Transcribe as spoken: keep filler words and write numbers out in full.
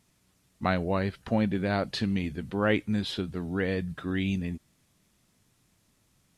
My wife pointed out to me the brightness of the red, green, and